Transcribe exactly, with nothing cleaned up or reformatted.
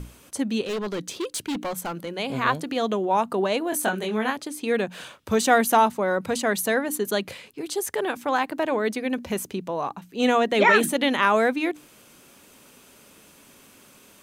to be able to teach people something. They mm-hmm. have to be able to walk away with something. We're not just here to push our software or push our services. Like, you're just going to, for lack of better words, you're going to piss people off. You know what? They yeah. wasted an hour of your